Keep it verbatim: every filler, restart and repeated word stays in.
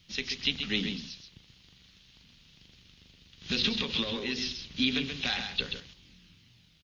sixty degrees. The superflow is even faster.